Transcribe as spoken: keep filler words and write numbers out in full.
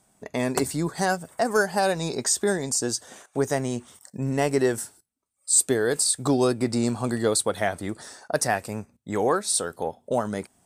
And if you have ever had any experiences with any negative spirits, Gula, Gadim, Hungry Ghost, what have you, attacking your circle or make